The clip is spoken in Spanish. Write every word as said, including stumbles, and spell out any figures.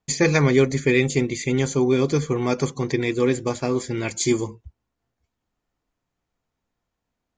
Esta es la mayor diferencia en diseño sobre otros formatos contenedores basados en archivo.